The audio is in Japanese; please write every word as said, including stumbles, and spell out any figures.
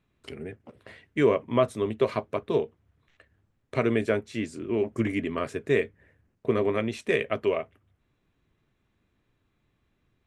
けどね。要は松の実と葉っぱとパルメジャンチーズをぐりぐり回せて粉々にして、あとは